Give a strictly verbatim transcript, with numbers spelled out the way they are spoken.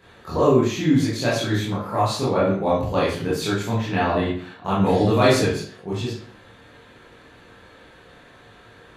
Clothes, shoes, accessories from across the web in one place with its search functionality on mobile devices, which is